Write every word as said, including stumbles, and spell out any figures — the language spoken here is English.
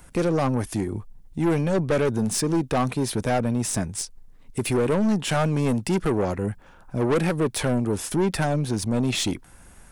Get along with you. You are no better than silly donkeys without any sense. If you had only drowned me in deeper water, I would have returned with three times as many sheep."